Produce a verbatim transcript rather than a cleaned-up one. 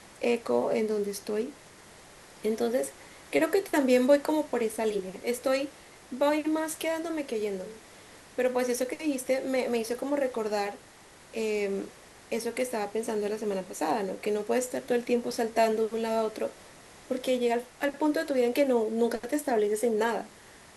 eco en donde estoy. Entonces creo que también voy como por esa línea. Estoy, voy más quedándome que yéndome. Pero pues eso que dijiste me, me hizo como recordar em, eso que estaba pensando la semana pasada, ¿no? Que no puedes estar todo el tiempo saltando de un lado a otro, porque llega al, al punto de tu vida en que no, nunca te estableces en nada.